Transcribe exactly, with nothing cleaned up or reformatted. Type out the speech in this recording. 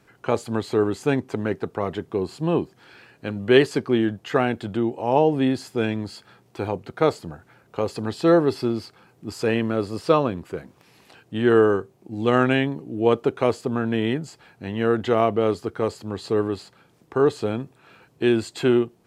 customer service thing to make the project go smooth. And basically you're trying to do all these things to help the customer. Customer service is the same as the selling thing. You're learning what the customer needs, and your job as the customer service person is to